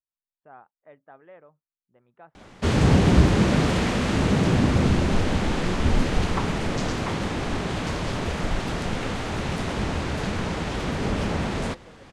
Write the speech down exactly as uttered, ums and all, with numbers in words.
O sea, el tablero de mi casa.